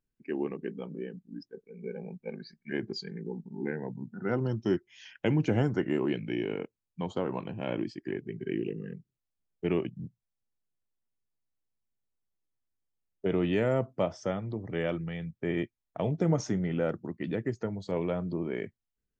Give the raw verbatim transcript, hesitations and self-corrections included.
Qué bueno que también pudiste aprender a montar bicicleta sin ningún problema, porque realmente hay mucha gente que hoy en día no sabe manejar bicicleta increíblemente. Pero, pero ya pasando realmente a un tema similar, porque ya que estamos hablando de